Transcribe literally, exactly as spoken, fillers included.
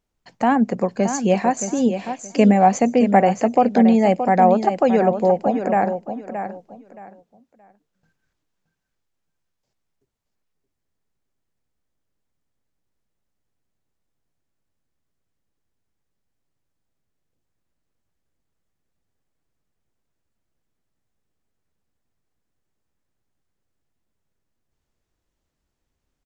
Bastante, porque si es así, que me va a servir para esta oportunidad y para otra, pues yo lo puedo comprar.